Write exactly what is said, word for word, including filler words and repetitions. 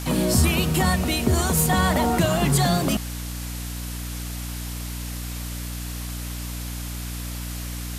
시간 비우 사랑